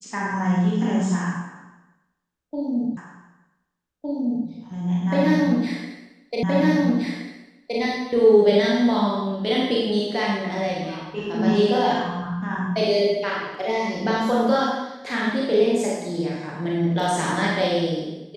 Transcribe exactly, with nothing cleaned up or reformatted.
สั่งอะไรที่ทะเลสาบกุ้งกุ้งอะไรแนะนไปนั่งำไปนั่งไปนั่งดูไปนั่งมองไปนั่งปิกนิกกันอะไรอย่างเงี้ยปิกค่ะบางนิกทีก็อ๋อค่ะไปเดินป่าก็ได้บางคนก็ทางที่ไปเล่นสกีอะค่ะมันเราสามารถไป